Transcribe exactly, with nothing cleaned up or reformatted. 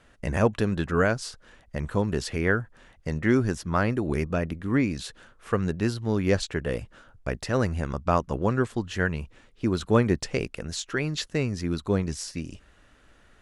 and helped him to dress, and combed his hair, and drew his mind away by degrees from the dismal yesterday by telling him about the wonderful journey he was going to take and the strange things he was going to see.